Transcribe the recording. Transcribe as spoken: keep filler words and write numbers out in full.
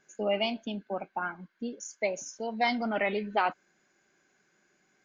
Su eventi importanti, spesso vengono realizzati